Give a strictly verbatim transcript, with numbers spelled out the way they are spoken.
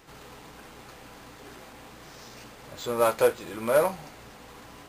As soon as I touch it, it'll melt.